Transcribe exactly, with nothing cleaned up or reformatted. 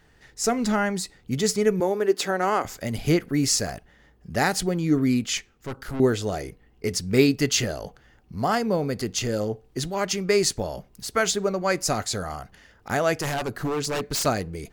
Sometimes you just need a moment to turn off and hit reset. That's when you reach for Coors Light. It's made to chill. My moment to chill is watching baseball, especially when the White Sox are on. I like to have a Coors Light beside me,